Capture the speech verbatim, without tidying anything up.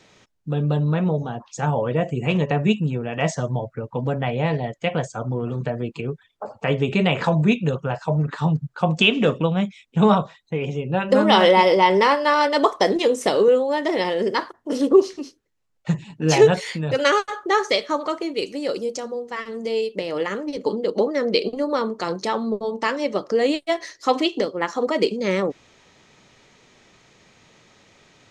bên bên mấy môn mà xã hội đó thì thấy người ta viết nhiều là đã sợ một rồi, còn bên này á là chắc là sợ mười luôn, tại vì kiểu tại vì cái này không viết được là không không không chém được luôn ấy, đúng không? Thì thì nó nó Đúng nó rồi, là là nó nó nó bất tỉnh nhân sự luôn á, đó là nó là chứ nó nó nó sẽ không có cái việc ví dụ như trong môn văn đi bèo lắm thì cũng được bốn năm điểm đúng không, còn trong môn toán hay vật lý á, không viết được là không có điểm nào.